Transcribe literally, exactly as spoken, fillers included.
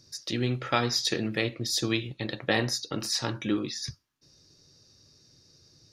Steering Price to invade Missouri and advanced on Saint Louis.